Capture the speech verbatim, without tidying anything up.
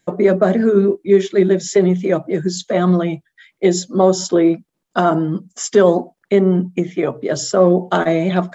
Ethiopia, but who usually lives in Ethiopia, whose family is mostly um, still in Ethiopia. So I have